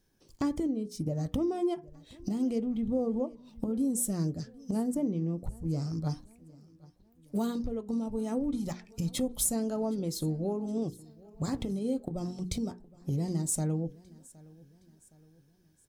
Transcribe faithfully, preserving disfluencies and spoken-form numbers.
ate n'ekirala tomanya nange luliba olwo olinsanga nga nze nina okukuyamba. Wampologoma bwe yawulira ekyokusanga Wammese obw'olumu bw'atyo ne yeekuba mu mutima era n'asalawo